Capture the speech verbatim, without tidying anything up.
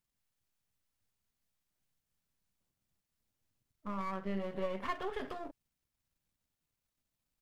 哦，对对对，它都是动